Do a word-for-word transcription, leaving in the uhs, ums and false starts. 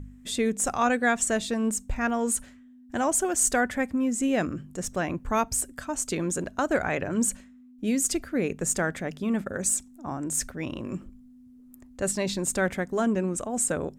shoots, autograph sessions, panels, and also a Star Trek museum displaying props, costumes, and other items used to create the Star Trek universe on screen. Destination Star Trek London was also